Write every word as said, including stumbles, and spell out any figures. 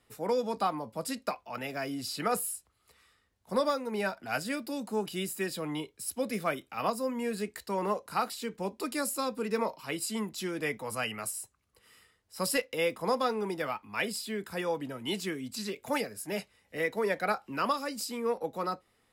フォローボタンもポチッとお願いします。この番組はラジオトークをキーステーションに Spotify、Amazon Music 等の各種ポッドキャストアプリでも配信中でございます。そして、えー、この番組では毎週火曜日のにじゅういちじ、今夜ですね、えー、今夜から生配信を行って